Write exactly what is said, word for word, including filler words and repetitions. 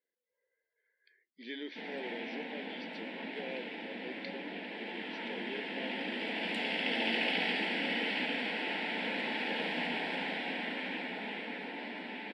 Il est le frère de la journaliste Margaret Mackay et de l'historienne Mary.